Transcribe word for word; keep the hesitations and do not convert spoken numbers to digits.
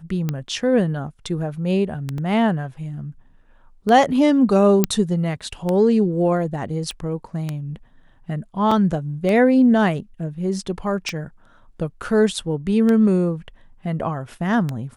be mature enough to have made a man of him, let him go to the next holy war that is proclaimed, and on the very night of his departure the curse will be removed and our family